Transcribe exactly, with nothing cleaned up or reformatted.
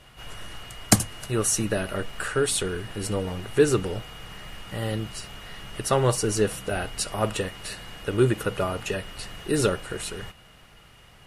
you'll see that our cursor is no longer visible, and it's almost as if that object, the movie clipped object, is our cursor.